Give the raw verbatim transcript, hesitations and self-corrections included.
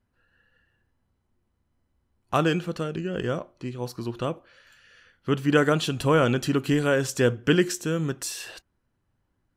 Alle Innenverteidiger, ja, die ich rausgesucht habe. Wird wieder ganz schön teuer, ne? Thilo Kehrer ist der billigste mit